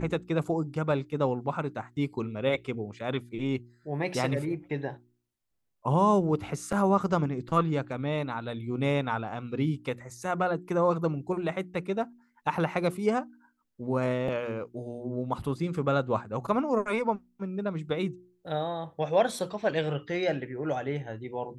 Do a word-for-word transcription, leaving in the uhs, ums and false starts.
حتت كده فوق الجبل كده، والبحر تحتيك والمراكب ومش عارف ايه. وميكس يعني في... غريب كده. اه، وتحسها واخده من ايطاليا كمان على اليونان على امريكا، تحسها بلد كده واخده من كل حته كده. احلى حاجه فيها و... ومحطوطين في بلد واحده، وكمان قريبه مننا مش بعيد. اه، وحوار الثقافة الإغريقية اللي بيقولوا عليها دي برضه.